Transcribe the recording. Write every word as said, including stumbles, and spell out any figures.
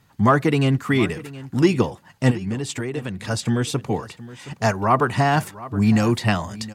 marketing and creative, legal, and administrative and customer support. At Robert Half, we know talent.